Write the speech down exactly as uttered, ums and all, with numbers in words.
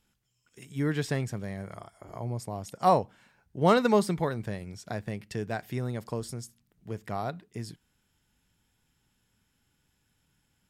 you were just saying something. I, I almost lost it. Oh, one of the most important things, I think, to that feeling of closeness with God is